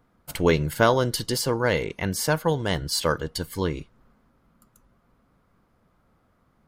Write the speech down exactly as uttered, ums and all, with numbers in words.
The left wing fell into disarray and several men started to flee.